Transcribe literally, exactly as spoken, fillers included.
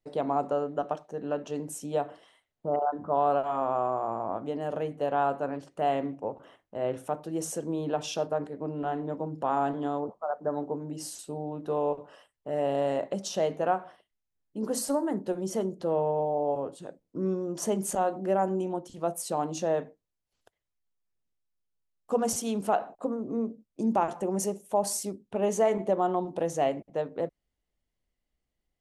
chiamata da parte dell'agenzia che ancora viene reiterata nel tempo, eh, il fatto di essermi lasciata anche con il mio compagno, con il quale abbiamo convissuto, eh, eccetera. In questo momento mi sento, cioè, mh, senza grandi motivazioni, cioè come si infa- com- in parte come se fossi presente ma non presente.